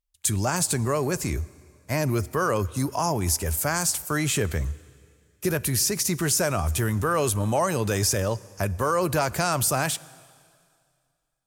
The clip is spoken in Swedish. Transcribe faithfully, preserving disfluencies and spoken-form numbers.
to last and grow with you. And with Burrow, you always get fast, free shipping. Get up to sixty percent off during Burrow's Memorial Day sale at burrow dot com slash